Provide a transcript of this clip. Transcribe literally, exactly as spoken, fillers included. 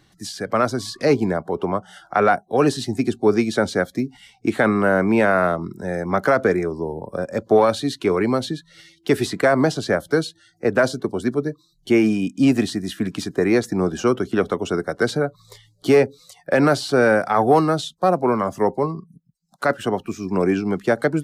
της Επανάστασης έγινε απότομα, αλλά όλες οι συνθήκες που οδήγησαν σε αυτή είχαν μια ε, μακρά περίοδο ε, επόασης και ορίμανσης και φυσικά μέσα σε αυτές εντάσσεται οπωσδήποτε και η ίδρυση της φιλικής εταιρείας στην Οδυσσό το χίλια οκτακόσια δεκατέσσερα και ένας ε, αγώνας πάρα πολλών ανθρώπων. Κάποιους από αυτούς τους γνωρίζουμε πια, κάποιους